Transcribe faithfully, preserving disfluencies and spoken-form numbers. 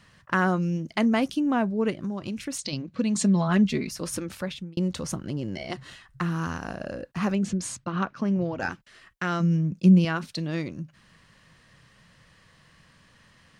Um, and making my water more interesting, putting some lime juice or some fresh mint or something in there, uh, having some sparkling water um, in the afternoon.